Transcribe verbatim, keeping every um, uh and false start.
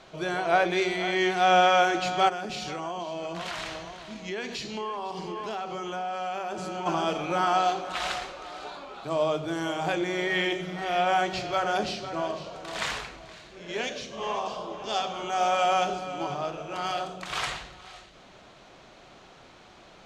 علی اکبرش را یک ماه قبل از محرم داده، علی اکبرش را یک ماه قبل از محرم